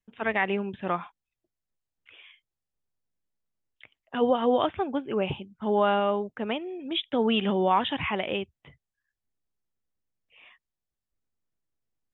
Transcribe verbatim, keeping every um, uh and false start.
اتفرج عليهم بصراحة. هو هو اصلا جزء واحد هو، وكمان مش طويل، هو عشر حلقات.